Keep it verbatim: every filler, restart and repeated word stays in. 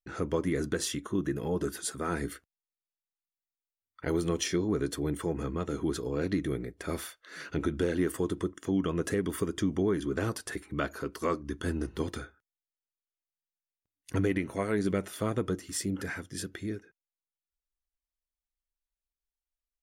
her body as best she could in order to survive. I was not sure whether to inform her mother, who was already doing it tough, and could barely afford to put food on the table for the two boys without taking back her drug-dependent daughter. I made inquiries about the father, but he seemed to have disappeared.